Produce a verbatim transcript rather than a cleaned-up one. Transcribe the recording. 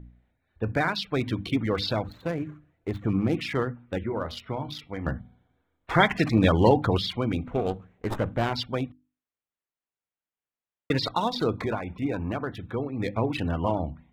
The best way to keep yourself safe is to make sure that you are a strong swimmer. Practicing a local swimming pool is the best way. It is also a good idea never to go in the ocean alone